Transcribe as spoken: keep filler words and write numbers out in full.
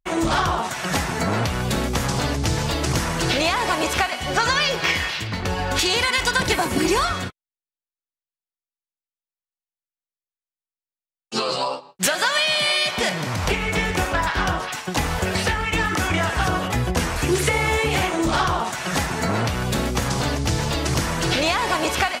似合うが見つかるゾゾインク。ヒールで届けば無料。ゾゾウィーク。似合うが見つかる